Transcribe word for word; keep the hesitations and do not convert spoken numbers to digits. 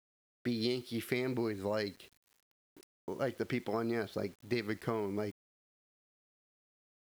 be Yankee fanboys like like the people on Yes, like David Cohn, like